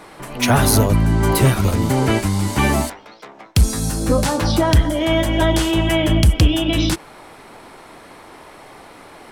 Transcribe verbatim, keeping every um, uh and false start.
شهرزاد تهرانی. تو از شهر غریب